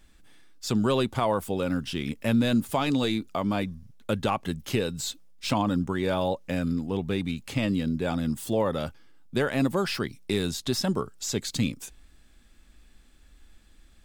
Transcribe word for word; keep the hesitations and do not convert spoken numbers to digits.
some really powerful energy. And then finally, uh, my adopted kids, Sean and Brielle and little baby Canyon down in Florida, their anniversary is December sixteenth.